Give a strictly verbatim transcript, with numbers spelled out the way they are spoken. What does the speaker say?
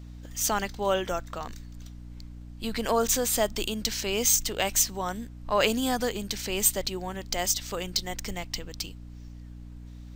sonic world dot com. You can also set the interface to X one or any other interface that you want to test for internet connectivity.